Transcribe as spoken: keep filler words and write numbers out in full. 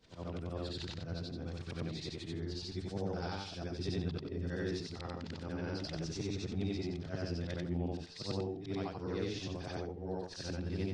Nobody else has my economic experience before that. I was in the various departments and the city community as an every month. So the operation of how it works and the